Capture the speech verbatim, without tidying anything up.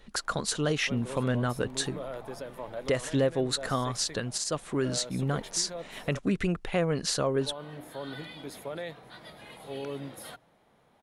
consolation from another too. Death levels caste and sufferers unites, and weeping parents are as